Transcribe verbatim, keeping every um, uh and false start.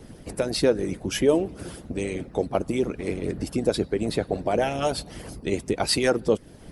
Instancia de discusión, de compartir eh, distintas experiencias comparadas, este, aciertos.